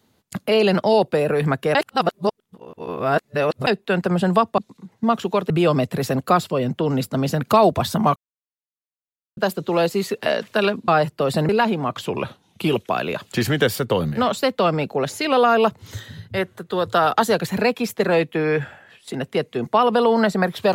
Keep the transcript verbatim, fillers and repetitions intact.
eilen O P-ryhmä kertoo käyttöön tämmöisen vapaa-maksukortin biometrisen kasvojen tunnistamisen kaupassa. Tästä tulee siis äh, tälle vaihtoisen lähimaksulle kilpailija. Siis miten se toimii? No se toimii kuule sillä lailla, että tuota, asiakas rekisteröityy sinne tiettyyn palveluun, esimerkiksi